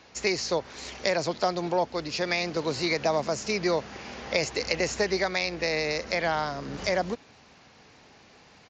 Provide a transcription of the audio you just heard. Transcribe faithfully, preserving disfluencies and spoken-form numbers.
Stesso era soltanto un blocco di cemento così che dava fastidio ed esteticamente era, era brutto.